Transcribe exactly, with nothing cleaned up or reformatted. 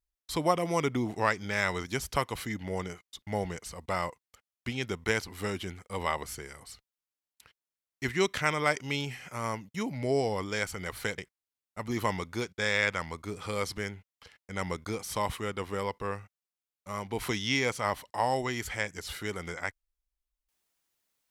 So what I want to do right now is just talk a few moments, moments about being the best version of ourselves. If you're kind of like me, um, you're more or less an aesthetic. I believe I'm a good dad, I'm a good husband, and I'm a good software developer. Um, but for years, I've always had this feeling that I